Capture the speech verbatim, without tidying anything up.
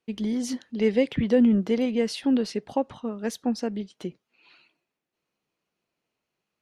L'église, l'évêque lui donne une délégation de ses propres responsabilités.